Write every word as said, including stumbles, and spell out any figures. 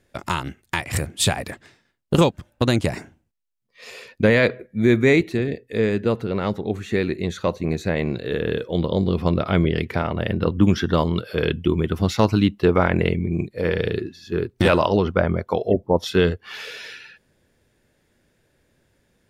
aan eigen zijde. Rob, wat denk jij? Nou ja, we weten uh, dat er een aantal officiële inschattingen zijn, uh, onder andere van de Amerikanen. En dat doen ze dan uh, door middel van satellietwaarneming. Uh, ze tellen alles bij elkaar op wat ze